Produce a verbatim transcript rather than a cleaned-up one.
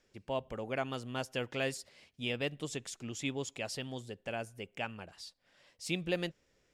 participado a programas, masterclass y eventos exclusivos que hacemos detrás de cámaras. Simplemente